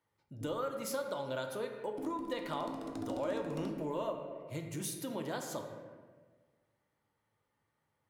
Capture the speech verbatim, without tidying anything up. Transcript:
दर दिसा दोंगराचो एक अप्रूप देखाव दोळे भरून पळोवप हें ज्युस्त मजा आसप.